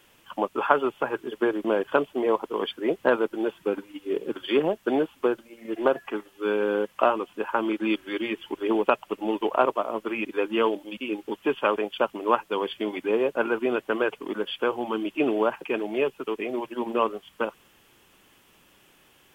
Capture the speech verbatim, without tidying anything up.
الحجر الصحي الإجباري معي خمسمائة وواحد وعشرين، هذا بالنسبة للجهة. بالنسبة للمركز قانص لحاملي الفيروس واللي هو تقبل منذ أربعة أبريل إلى اليوم مئتين وتسعة وتسعين شخص من واحد وعشرين ولاية، الذين تماثلوا إلى الشفاء هم مئتين وواحد، كانوا مئة وستة وتسعين واليوم نعلن شفاء